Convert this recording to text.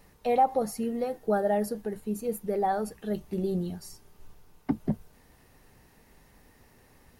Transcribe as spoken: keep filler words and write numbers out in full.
Era posible cuadrar superficies de lados rectilíneos.